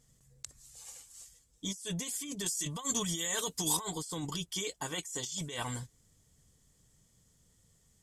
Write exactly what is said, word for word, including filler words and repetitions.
Il se défit de ses bandoulières pour rendre son briquet avec sa giberne.